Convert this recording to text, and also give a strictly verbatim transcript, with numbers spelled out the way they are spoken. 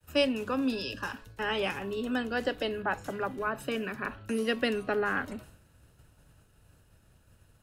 เส้นก็มีค่ะอ่าอย่างอันนี้มันก็จะเป็นบัตรสำหรับวาดเส้นนะคะอันนี้จะเป็นตาราง